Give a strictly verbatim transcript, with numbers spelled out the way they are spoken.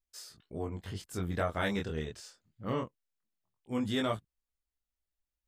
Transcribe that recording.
und kriegt sie wieder reingedreht. Ja? Und je nach